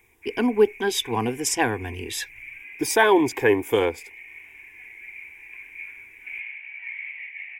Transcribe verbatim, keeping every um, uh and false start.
and witnessed one of the ceremonies. The sounds came first.